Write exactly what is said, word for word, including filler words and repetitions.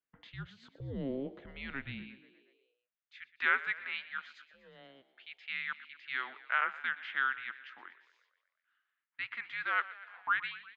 to your school community to designate your school P T A or P T O as their charity of choice. They can do that pretty